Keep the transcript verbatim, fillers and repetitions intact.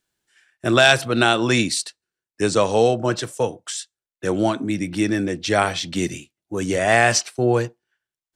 And last but not least, there's a whole bunch of folks that want me to get into Josh Giddey. Well, you asked for it.